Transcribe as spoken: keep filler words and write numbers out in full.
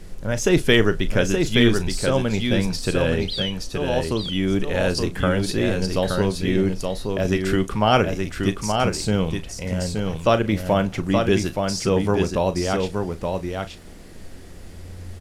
And I say favorite because it's used in so many things today. It's also viewed as a currency, and it's also viewed as a true commodity. As a true commodity, consumed. And I thought it'd be fun to revisit silver with all the action.